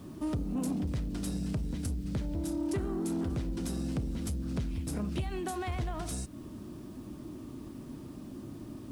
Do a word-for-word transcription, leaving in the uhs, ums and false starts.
Rompiéndome los